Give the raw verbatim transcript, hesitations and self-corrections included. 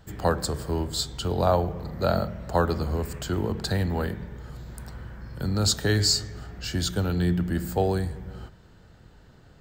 parts of hooves to allow that part of the hoof to obtain weight. In this case, she's going to need to be fully